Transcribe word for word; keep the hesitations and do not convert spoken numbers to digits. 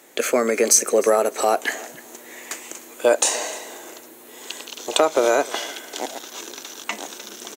to form against the glabrata pot. But on top of that,